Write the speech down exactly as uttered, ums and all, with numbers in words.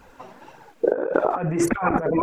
eh, a distanza, come